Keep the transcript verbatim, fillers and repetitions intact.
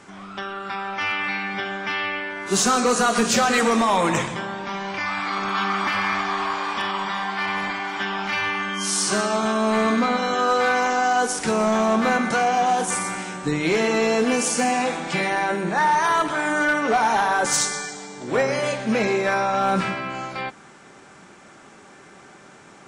The song goes out to Johnny Ramone. Summer has come and passed. The innocent can never last. Wake me up